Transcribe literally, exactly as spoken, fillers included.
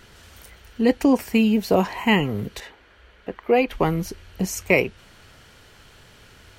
Little thieves are hanged, but great ones escape.